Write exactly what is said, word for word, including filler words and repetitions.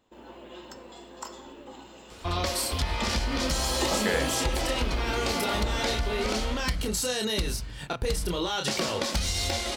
Okay. My concern is epistemological.